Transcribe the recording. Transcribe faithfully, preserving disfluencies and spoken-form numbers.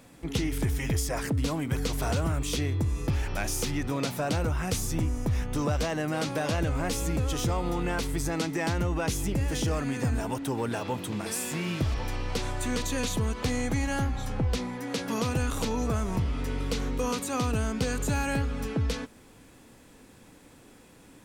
کیف رفیق سختیامی به کافرا همشه مستی دو نفره رو هستی تو بغل من بغلم هستی چشامو نف میزنن دهنو بستی فشار میدم لبا تو با لبام تو مستی توی چشمات میبینم حال خوبم و با تالم بهتره